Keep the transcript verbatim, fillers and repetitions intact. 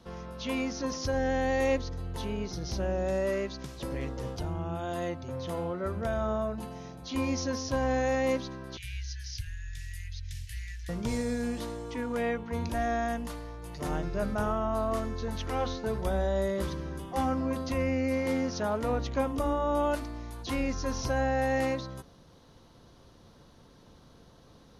Jesus saves, Jesus saves, spread the tidings all around. Jesus saves, Jesus saves, spread the news to every land. Climb the mountains, cross the waves, onward 'tis our Lord's command. Jesus saves,